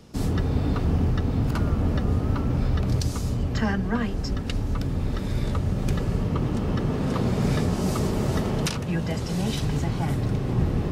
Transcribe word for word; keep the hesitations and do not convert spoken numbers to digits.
Turn right. Your destination is ahead.